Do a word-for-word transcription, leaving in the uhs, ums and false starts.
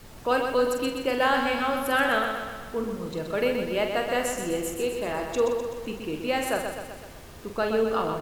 Call अचकीत केला हें हांव जाणां, पूण म्हजे कडेन येता त्या सी एस के खेळाच्यो तिकेटी आसात. तुका येवंक आवडटा?